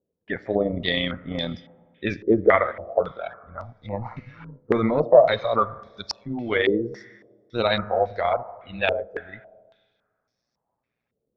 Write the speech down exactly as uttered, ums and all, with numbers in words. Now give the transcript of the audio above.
get fully in the game, and is, is Goddard a part of that, you know? And for the most part, I thought of the two ways that I involve God in that activity.